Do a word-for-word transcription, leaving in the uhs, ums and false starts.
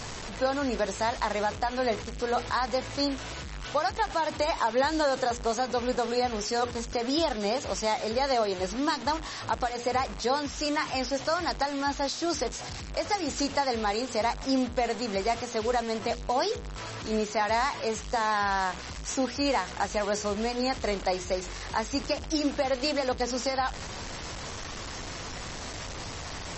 campeón universal, arrebatándole el título a The Fiend. Por otra parte, hablando de otras cosas, doble u doble u E anunció que este viernes, o sea, el día de hoy en SmackDown, aparecerá John Cena en su estado natal, Massachusetts. Esta visita del Marín será imperdible, ya que seguramente hoy iniciará esta su gira hacia WrestleMania treinta y seis. Así que imperdible lo que suceda